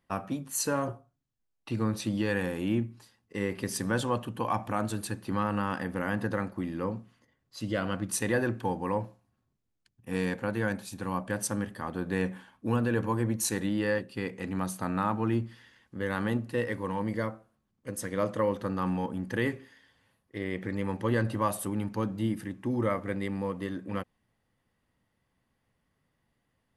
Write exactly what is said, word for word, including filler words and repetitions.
La pizza ti consiglierei, eh, che se vai soprattutto a pranzo in settimana è veramente tranquillo. Si chiama Pizzeria del Popolo. E praticamente si trova a Piazza Mercato ed è una delle poche pizzerie che è rimasta a Napoli, veramente economica. Pensa che l'altra volta andammo in tre e prendemmo un po' di antipasto, quindi un po' di frittura, prendemmo del- una